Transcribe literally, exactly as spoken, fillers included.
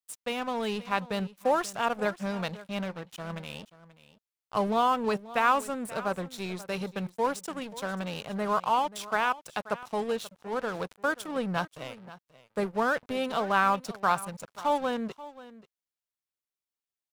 family had been forced out of their home in Hanover, Germany. Along with thousands of other Jews, they had been forced to leave Germany, and they were all trapped at the Polish border with virtually nothing. They weren't being allowed to cross into Poland.